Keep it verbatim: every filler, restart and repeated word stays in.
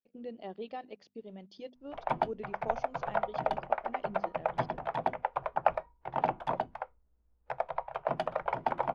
ansteckenden Erregern experimentiert wird, wurde die Forschungseinrichtung auf einer Insel errichtet.